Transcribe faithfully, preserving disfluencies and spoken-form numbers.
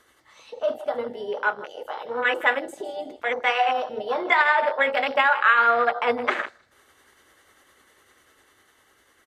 It's gonna be amazing. My seventeenth birthday, me and Doug, we're gonna go out and